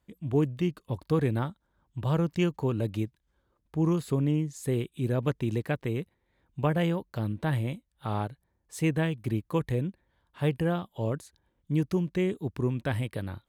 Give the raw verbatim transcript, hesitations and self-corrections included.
ᱵᱳᱭᱫᱤᱠ ᱚᱠᱛᱚ ᱨᱮᱱᱟᱜ ᱵᱷᱟᱨᱚᱛᱤᱭᱚ ᱠᱚ ᱞᱟᱹᱜᱤᱫ ᱯᱩᱨᱩᱥᱚᱱᱤ ᱥᱮ ᱤᱨᱟᱵᱚᱛᱤ ᱞᱮᱠᱟᱛᱮ ᱵᱟᱰᱟᱭᱚᱜ ᱠᱟᱱ ᱛᱟᱦᱮᱸ ᱟᱨ ᱥᱮᱫᱟᱭ ᱜᱨᱤᱠ ᱠᱚᱴᱷᱮᱱ ᱦᱟᱭᱰᱨᱟᱳᱴᱥ ᱧᱩᱛᱩᱢ ᱛᱮ ᱩᱯᱨᱩᱢ ᱛᱟᱦᱮᱸ ᱠᱟᱱᱟ ᱾